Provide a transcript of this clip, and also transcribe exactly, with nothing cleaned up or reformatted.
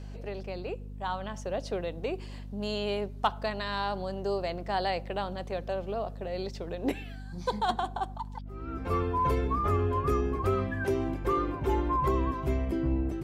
ఏప్రిల్కి వెళ్ళి రావణాసుర చూడండి. మీ పక్కన ముందు వెనకాల ఎక్కడ ఉన్న థియేటర్లో అక్కడ వెళ్ళి చూడండి.